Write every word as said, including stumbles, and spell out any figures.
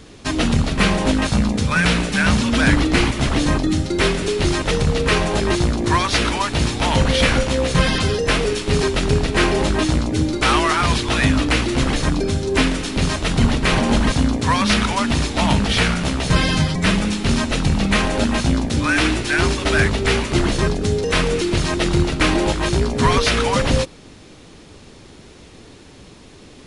Clamp down the back. Cross court, long shot. Powerhouse layup. Cross court, long shot. Clamp down the back. Cross court.